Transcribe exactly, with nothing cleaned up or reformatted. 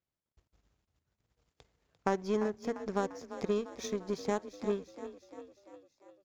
одиннадцать двадцать три шестьдесят три